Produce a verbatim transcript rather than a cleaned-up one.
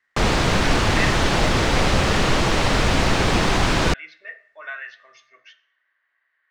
O la desconstrucció.